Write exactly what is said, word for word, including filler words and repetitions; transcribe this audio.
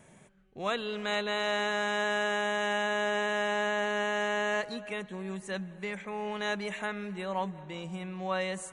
والملائكة يسبحون بحمد ربهم ويستغفرون